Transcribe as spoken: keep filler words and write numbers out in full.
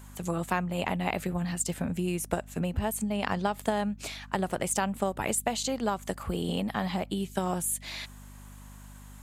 the royal family. I know everyone has different views, but for me personally, I love them. I love what they stand for, but I especially love the Queen and her ethos.